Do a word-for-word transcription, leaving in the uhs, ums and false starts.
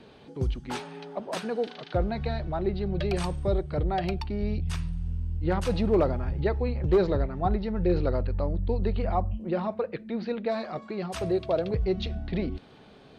हो चुकी है। अब अपने को करना क्या है, मान लीजिए मुझे यहाँ पर करना है कि यहाँ पर जीरो लगाना है या कोई डेज लगाना है। मान लीजिए मैं डेज लगा देता हूँ, तो देखिए आप यहाँ पर एक्टिव सेल क्या है आपके यहाँ पर देख पा रहे होंगे एच थ्री,